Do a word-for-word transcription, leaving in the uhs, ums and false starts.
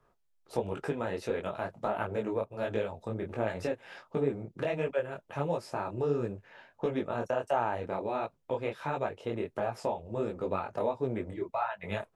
สมมุติขึ้นมาเฉยๆเนาะอาจบางอันไม่รู้แบบเงินเดือนของคุณบิ่มเท่าไหร่อย่างเช่นคุณบิ่มได้เงินไปนะทั้งหมดสามหมื่นคุณบิ่มอาจจะจ่ายแบบว่าโอเคค่าบัตรเครดิตไปละสองหมื่นกว่าบาทแต่ว่าคุณบิ่มอยู่บ้านอย่างเงี้ย